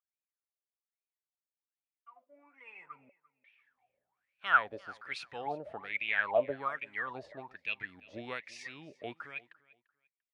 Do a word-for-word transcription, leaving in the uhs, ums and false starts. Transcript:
Hi, this is Chris Bolin from A D I Lumberyard, and you're listening to W G X C Acre.